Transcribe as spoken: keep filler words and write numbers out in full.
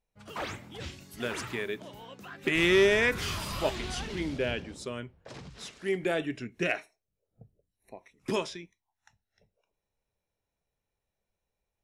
Let's get it. Bitch! Fucking screamed at you, son. Screamed at you to death. Fucking pussy.